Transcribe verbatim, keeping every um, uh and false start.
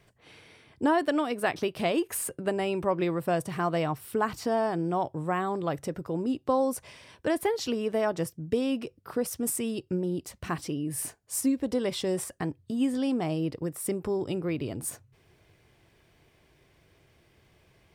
No, they're not exactly cakes. The name probably refers to how they are flatter and not round like typical meatballs, but essentially they are just big, Christmassy meat patties. Super delicious and easily made with simple ingredients.